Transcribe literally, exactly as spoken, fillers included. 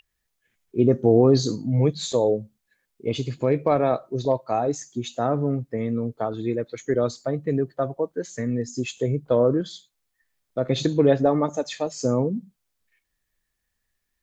e depois muito sol. E a gente foi para os locais que estavam tendo um caso de leptospirose para entender o que estava acontecendo nesses territórios, para que a gente pudesse dar uma satisfação